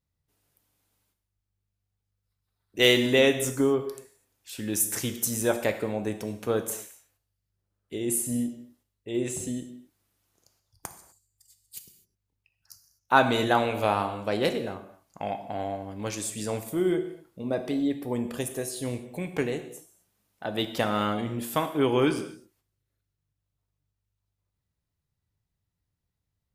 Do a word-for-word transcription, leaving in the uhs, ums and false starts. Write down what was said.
Et let's go! Je suis le stripteaseur qu'a commandé ton pote. Et si? Et si? Ah, mais là, on va, on va y aller, là. En, en- Moi, je suis en feu. On m'a payé pour une prestation complète, avec un- une fin heureuse.